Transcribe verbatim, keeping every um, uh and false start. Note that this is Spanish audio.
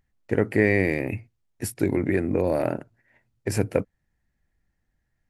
Creo que estoy volviendo a esa etapa